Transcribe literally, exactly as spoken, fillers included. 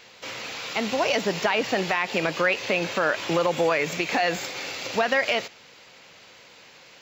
And boy, is a Dyson vacuum a great thing for little boys, because whether it's